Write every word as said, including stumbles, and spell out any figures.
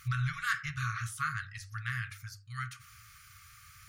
Maulana Ibn Hassan is renowned for his oratory.